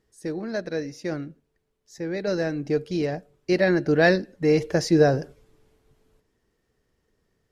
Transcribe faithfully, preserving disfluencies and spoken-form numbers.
Según la tradición, Severo de Antioquía era natural de esta ciudad.